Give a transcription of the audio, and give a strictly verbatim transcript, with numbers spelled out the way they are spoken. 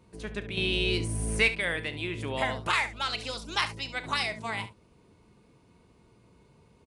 Start to be sicker than usual. Her barf molecules must be required for it.